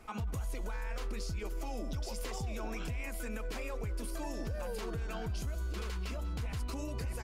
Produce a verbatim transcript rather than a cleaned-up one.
I'ma bust it wide open, she a fool. She said she only dancing to pay her way through school. I told her don't trip, look, hip, that's cool, cause I